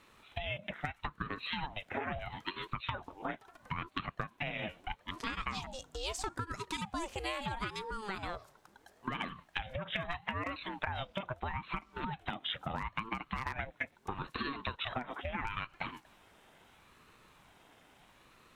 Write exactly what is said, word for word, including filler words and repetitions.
¿Y eso cómo? ¿Qué le puede generar al organismo humano? El dióxido de carbono es un producto que puede ser muy tóxico. Va a depender claramente cómo esté en toxicología.